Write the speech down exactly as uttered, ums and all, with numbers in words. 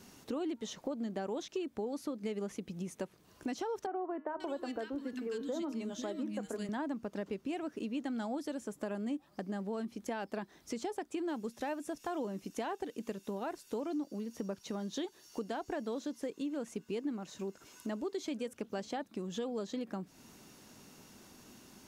Строили пешеходные дорожки и полосу для велосипедистов. К началу второго этапа в этом году жители уже могли насладиться променадом по тропе первых и видом на озеро со стороны одного амфитеатра. Сейчас активно обустраивается второй амфитеатр и тротуар в сторону улицы Бахчеванджи, куда продолжится и велосипедный маршрут. На будущее детской площадке уже уложили комфорт.